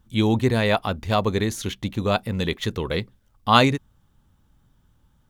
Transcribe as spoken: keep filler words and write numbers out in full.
യോഗ്യരായ അധ്യാപകരെ സൃഷ്ടിക്കുക എന്ന ലക്ഷ്യത്തോടെ ആയിരത്തി